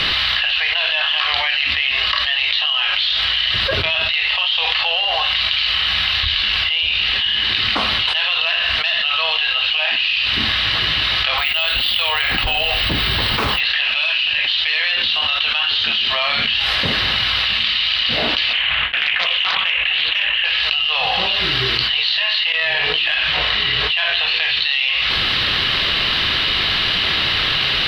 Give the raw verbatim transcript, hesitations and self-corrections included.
as we no doubt have already been many times. But the Apostle Paul, he never let, met the Lord in the flesh, but we know the story of Paul, his conversion experience on the Damascus Road. He got something distinctive from the Lord. He says here in chapter fifteen,